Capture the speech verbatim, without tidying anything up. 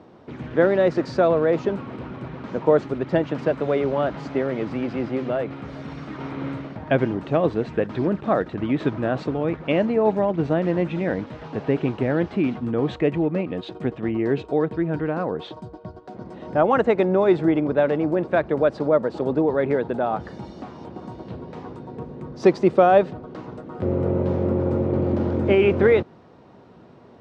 Very nice acceleration. And of course, with the tension set the way you want, steering as easy as you'd like. Evinrude tells us that due in part to the use of Nasalloy and the overall design and engineering, that they can guarantee no scheduled maintenance for three years or three hundred hours. Now I want to take a noise reading without any wind factor whatsoever, so we'll do it right here at the dock. sixty-five, eighty-three.